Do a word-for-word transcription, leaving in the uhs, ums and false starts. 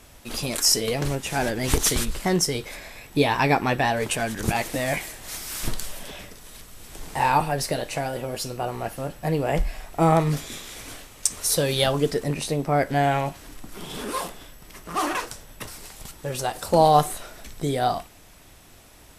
you can't see. I'm going to try to make it so you can see. Yeah, I got my battery charger back there. Ow, I just got a Charlie horse in the bottom of my foot. Anyway, um, so yeah, we'll get to the interesting part now. There's that cloth. The, uh,